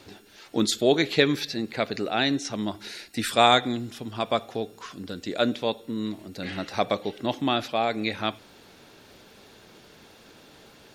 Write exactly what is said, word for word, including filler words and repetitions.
uns vorgekämpft. In Kapitel eins haben wir die Fragen vom Habakuk und dann die Antworten und dann hat Habakuk nochmal Fragen gehabt.